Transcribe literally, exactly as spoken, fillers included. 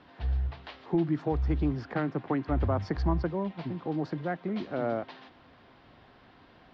who before taking his current appointment about six months ago, I think almost exactly, uh,